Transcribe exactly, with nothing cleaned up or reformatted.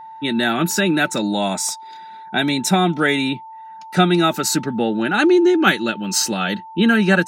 it now. I'm saying that's a loss. I mean, Tom Brady coming off a Super Bowl win. I mean, they might let one slide. You know, you got to